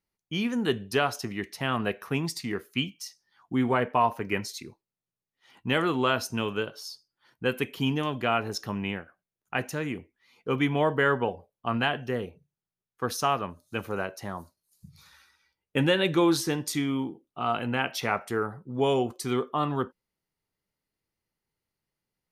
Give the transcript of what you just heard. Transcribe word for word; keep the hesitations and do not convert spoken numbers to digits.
Even the dust of your town that clings to your feet, we wipe off against you. Nevertheless, know this, that the kingdom of God has come near. I tell you, it will be more bearable on that day for Sodom than for that town. And then it goes into, uh, in that chapter, woe to the unrepentant